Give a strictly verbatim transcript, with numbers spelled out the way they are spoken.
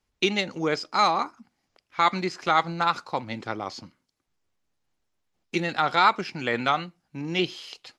In den U S A haben die Sklaven Nachkommen hinterlassen. In den arabischen Ländern nicht.